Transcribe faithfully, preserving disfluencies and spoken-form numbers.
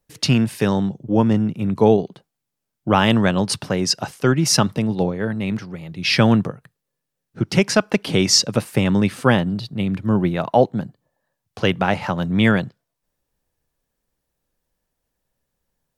fifteen film Woman in Gold. Ryan Reynolds plays a thirty-something lawyer named Randy Schoenberg, who takes up the case of a family friend named Maria Altman, played by Helen Mirren.